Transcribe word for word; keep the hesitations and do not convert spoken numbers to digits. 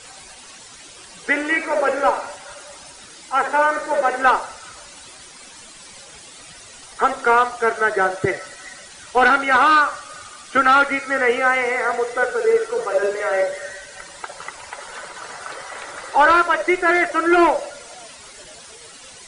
दिल्ली को बदला, असम को बदला। हम काम करना जानते हैं और हम यहां चुनाव जीतने नहीं आए हैं, हम उत्तर प्रदेश को बदलने आए हैं। और आप अच्छी तरह सुन लो,